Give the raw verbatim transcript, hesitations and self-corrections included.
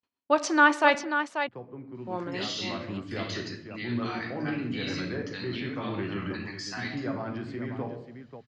What's a nice What's a nice idea Toplum kuruluşu yardım formally? Formally başvurusu yaptık. visited Bunları nearby on bin uh, incelemede museum to beşi view kabul over an edildi. İki exciting yabancı sivil toplum